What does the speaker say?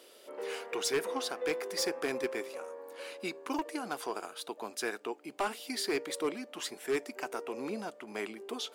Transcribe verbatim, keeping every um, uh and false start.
Το ζεύγος απέκτησε πέντε παιδιά. Η πρώτη αναφορά στο κοντσέρτο υπάρχει σε επιστολή του συνθέτη κατά τον μήνα του Μέλιτος